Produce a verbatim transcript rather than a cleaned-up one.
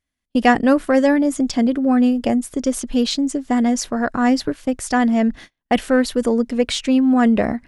He got no further in his intended warning against the dissipations of Venice, for her eyes were fixed on him, at first with a look of extreme wonder,